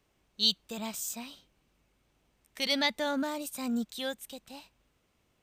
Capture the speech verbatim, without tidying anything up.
いってらっしゃい。車とおまわりさんに気をつけて。